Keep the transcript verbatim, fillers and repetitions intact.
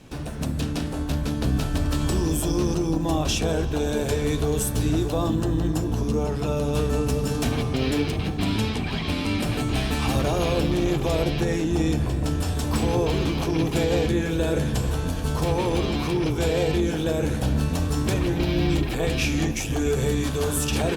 Huzur mahşerde ey dost divan kurarlar. Harami var deyip korku verirler, korku verirler. Benim ipek yüklü ey dost ker